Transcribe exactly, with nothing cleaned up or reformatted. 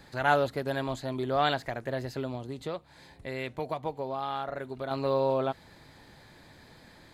grados que tenemos en Bilbao, en las carreteras ya se lo hemos dicho, eh, poco a poco va recuperando la...